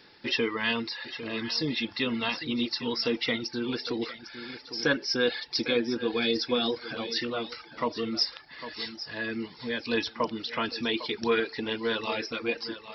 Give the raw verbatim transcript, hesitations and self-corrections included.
around. Um, as soon as you've done that, you need to also change the little sensor to go the other way as well, else you'll have problems. Um, we had loads of problems trying to make it work, and then realised that we had to